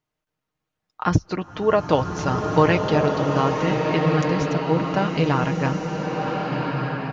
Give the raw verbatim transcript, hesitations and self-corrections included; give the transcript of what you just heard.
Ha struttura tozza, orecchie arrotondate ed una testa corta e larga.